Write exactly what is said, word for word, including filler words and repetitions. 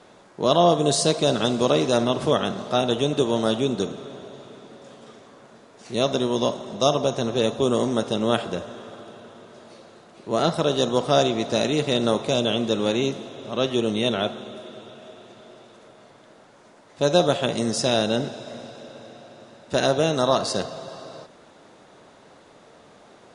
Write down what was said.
وروى ابن السكن عن بريدة مرفوعا قال جندب وما جندب يضرب ضربة فيكون أمة واحدة. وأخرج البخاري في تاريخه أنه كان عند الوليد رجل يلعب فذبح إنسانا فأبان رأسه